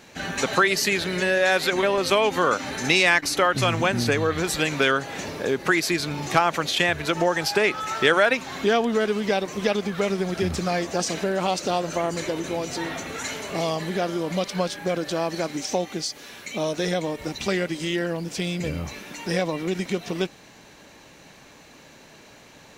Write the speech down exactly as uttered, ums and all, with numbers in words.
The preseason, as it will, is over. N E A C starts on Wednesday. We're visiting their preseason conference champions at Morgan State. You ready? Yeah, we're ready. We got to we got to do better than we did tonight. That's a very hostile environment that we're going to. Um, we got to do a much much better job. We got to be focused. Uh, they have a the player of the year on the team, and yeah. they have a really good prolific.